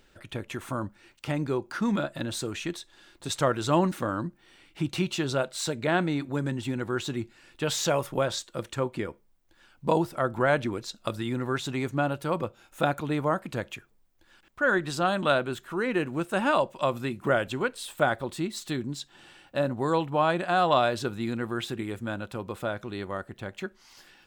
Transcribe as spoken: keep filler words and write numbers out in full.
architecture firm Kengo Kuma and Associates to start his own firm. He teaches at Sagami Women's University just southwest of Tokyo. Both are graduates of the University of Manitoba Faculty of Architecture. Prairie Design Lab is created with the help of the graduates, faculty, students, and worldwide allies of the University of Manitoba Faculty of Architecture.